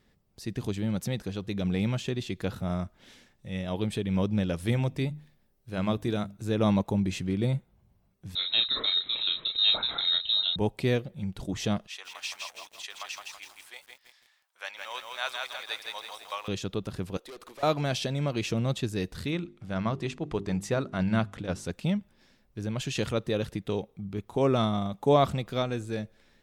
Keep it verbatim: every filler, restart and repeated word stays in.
עשיתי חושבים עם עצמי, התקשרתי גם לאמא שלי, שככה, ההורים שלי מאוד מלווים אותי, ואמרתי לה, זה לא המקום בשבילי. בוקר עם תחושה של משמעות, של משהו חיובי, ואני מאוד, מאז ומתמיד הייתי מאוד מחובר לרשתות החברתיות, כבר מהשנים הראשונות שזה התחיל, ואמרתי, יש פה פוטנציאל ענק לעסקים, וזה משהו שהחלטתי ללכת איתו בכל הכוח, נקרא לזה,